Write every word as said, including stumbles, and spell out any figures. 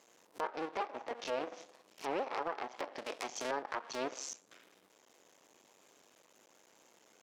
Now, if that is the case, can we ever expect to be excellent artists?